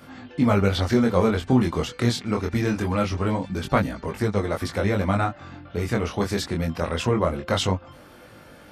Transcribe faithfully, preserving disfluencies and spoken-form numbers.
y malversación de caudales públicos, que es lo que pide el Tribunal Supremo de España. Por cierto, que la Fiscalía alemana le dice a los jueces que mientras resuelvan el caso,